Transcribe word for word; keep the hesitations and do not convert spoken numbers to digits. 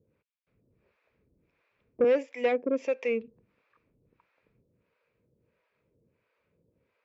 Тест для красоты.